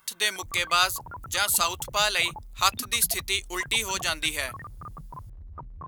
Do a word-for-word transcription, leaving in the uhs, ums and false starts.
ਹੱਥ ਦੇ ਮੁੱਕੇਬਾਜ਼ ਜਾਂ ਸਾਊਥਪਾ ਲਈ ਹੱਥ ਦੀ ਸਥਿਤੀ ਉਲਟੀ ਹੋ ਜਾਂਦੀ ਹੈ।